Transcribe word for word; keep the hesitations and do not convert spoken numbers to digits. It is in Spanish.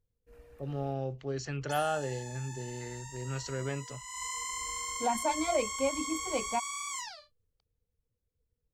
como pues entrada de, de, de nuestro evento. ¿Lasaña de qué? ¿Dijiste de carne?